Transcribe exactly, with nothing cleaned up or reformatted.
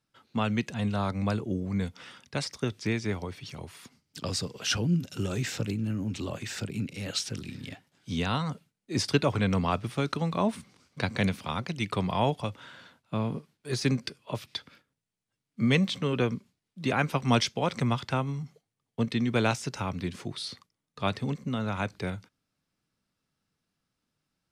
Mal mit Einlagen, mal ohne. Das tritt sehr, sehr häufig auf. Also schon Läuferinnen und Läufer in erster Linie. Ja, es tritt auch in der Normalbevölkerung auf, gar keine Frage, die kommen auch. Es sind oft Menschen, oder die einfach mal Sport gemacht haben und den überlastet haben, den Fuß. Gerade hier unten unterhalb der